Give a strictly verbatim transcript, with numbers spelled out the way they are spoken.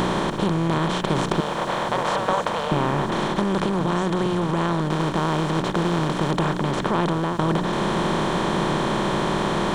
He gnashed his teeth and smote the air, and looking wildly around with eyes which gleamed through the darkness, cried aloud,